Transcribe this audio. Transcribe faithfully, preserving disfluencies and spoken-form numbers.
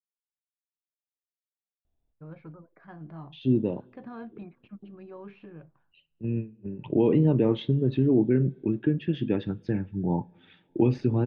有的时候都能看得到，是的，跟他们比什么什么优势。嗯，嗯我印象比较深的，其实我个人，我个人确实比较喜欢自然风光。我喜欢